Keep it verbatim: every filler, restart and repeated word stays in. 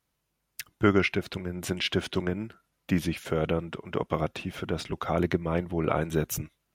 Bürgerstiftungen sind Stiftungen, die sich fördernd und operativ für das lokale Gemeinwohl einsetzen.